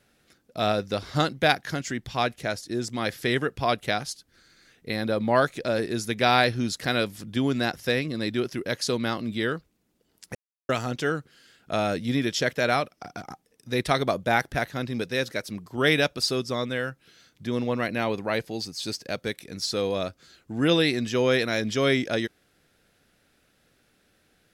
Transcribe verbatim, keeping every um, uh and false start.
Uh, the Hunt Backcountry podcast is my favorite podcast. And uh, Mark uh, is the guy who's kind of doing that thing, and they do it through Exo Mountain Gear. If you're a hunter, uh, you need to check that out. I, they talk about backpack hunting, but they've got some great episodes on there. Doing one right now with rifles. It's just epic. And so uh, really enjoy, and I enjoy uh, your